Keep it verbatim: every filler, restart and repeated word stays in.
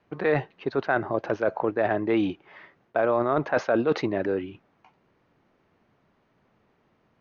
ده که تو تنها تذکر دهنده ای، بر آنان تسلطی نداری.